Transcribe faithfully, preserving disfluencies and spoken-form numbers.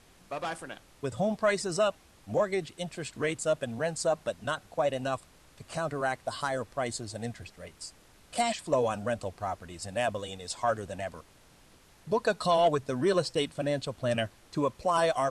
Bye-bye for now. With home prices up, mortgage interest rates up, and rents up, but not quite enough to counteract the higher prices and interest rates. Cash flow on rental properties in Abilene is harder than ever. Book a call with the Real Estate Financial Planner to apply our